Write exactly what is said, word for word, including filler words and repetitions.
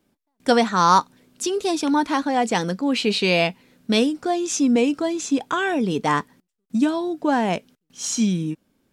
各位好，今天熊猫太后要讲的故事是《没关系没关系二》里的妖怪喜。